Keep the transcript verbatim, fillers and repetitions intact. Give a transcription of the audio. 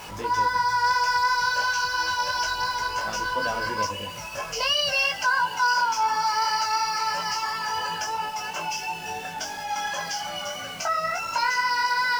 देखिए आप इसको डांस भी कर सकते हैं।